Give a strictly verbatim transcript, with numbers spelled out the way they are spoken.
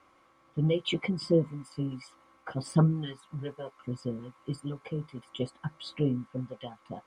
The Nature Conservancy's Cosumnes River Preserve is located just upstream from the delta.